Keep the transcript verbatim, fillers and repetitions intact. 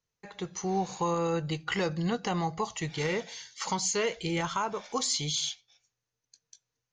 pour euh, des clubs notamment portugais, français et arabes aussi.